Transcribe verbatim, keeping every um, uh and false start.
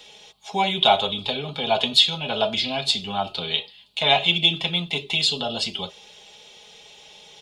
Fu aiutato ad interrompere la tensione dall'avvicinarsi di un altro re, che era evidentemente teso dalla situazione.